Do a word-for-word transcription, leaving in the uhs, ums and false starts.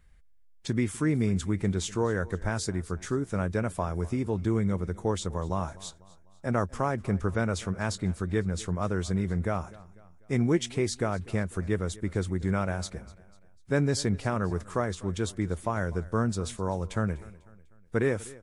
To be free means we can destroy our capacity for truth and identify with evil doing over the course of our lives. And our pride can prevent us from asking forgiveness from others and even God. In which case God can't forgive us because we do not ask Him. Then this encounter with Christ will just be the fire that burns us for all eternity. But if,